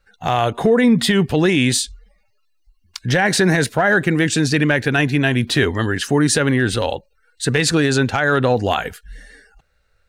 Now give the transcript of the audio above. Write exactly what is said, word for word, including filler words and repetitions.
Uh, according to police, Jackson has prior convictions dating back to nineteen ninety-two. Remember, he's forty-seven years old. So basically his entire adult life.